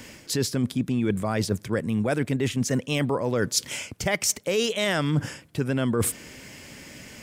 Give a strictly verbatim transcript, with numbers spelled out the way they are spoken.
system keeping you advised of threatening weather conditions and amber alerts. Text A M to the number